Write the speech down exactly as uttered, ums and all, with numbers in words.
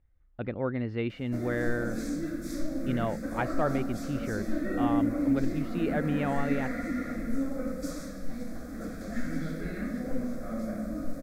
like an organization where, you know, I start making T-shirts. Um, I'm gonna, you see, I mean, you know, I